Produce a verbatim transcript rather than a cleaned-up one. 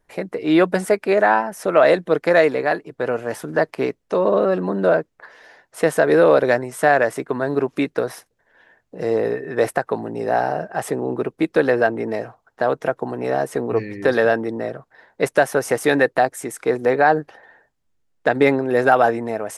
gente, y yo pensé que era solo a él porque era ilegal, y, pero resulta que todo el mundo ha- se ha sabido organizar, así como en grupitos eh, de esta comunidad, hacen un grupito y les dan dinero. Esta otra comunidad hace un grupito y le Eso. dan dinero. Esta asociación de taxis que es legal también les daba dinero.